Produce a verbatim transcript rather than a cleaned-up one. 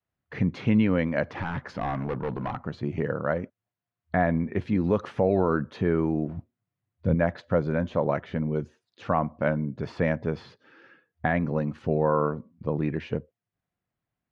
continuing attacks on liberal democracy here, right? And if you look forward to the next presidential election with Trump and DeSantis angling for the leadership